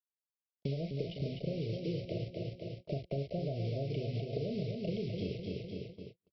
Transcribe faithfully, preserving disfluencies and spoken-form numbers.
Восточном крыле это как толковали во время колонии людей.